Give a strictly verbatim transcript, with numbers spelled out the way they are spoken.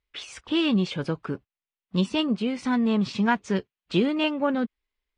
ピスケーに所属。にせんじゅうさんねんしがつ、じゅうねんごの